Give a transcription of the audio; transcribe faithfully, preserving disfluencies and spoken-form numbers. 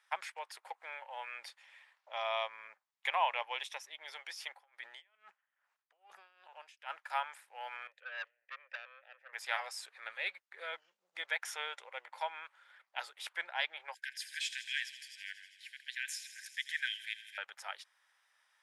Kampfsport zu gucken und ähm, genau, da wollte ich das irgendwie so ein bisschen kombinieren, Boden und Standkampf und äh, bin dann Anfang des Jahres zu M M A ge- äh, gewechselt oder gekommen. Also ich bin eigentlich noch ganz frisch dabei sozusagen. Ich würde mich als, als Beginner auf jeden Fall bezeichnen.